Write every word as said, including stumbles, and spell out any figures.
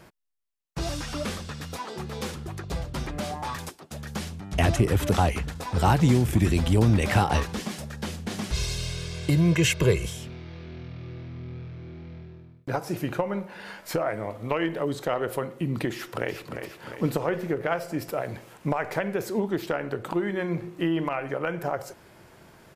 R T F drei, Radio für die Region Neckaralb. Im Gespräch. Herzlich willkommen zu einer neuen Ausgabe von Im Gespräch. Unser heutiger Gast ist ein markantes Urgestein der Grünen, ehemaliger Landtags